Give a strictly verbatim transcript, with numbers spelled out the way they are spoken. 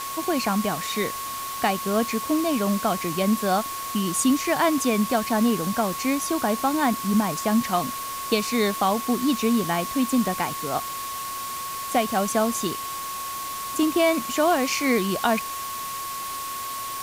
会上表示，改革指控内容告知原则与刑事案件调查内容告知修改方案一脉相承，也是法务部一直以来推进的改革。再一条消息，今天首尔市与二